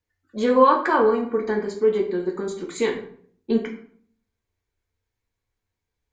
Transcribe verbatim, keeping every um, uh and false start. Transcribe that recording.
Llevó a cabo importantes proyectos de construcción, incluyendo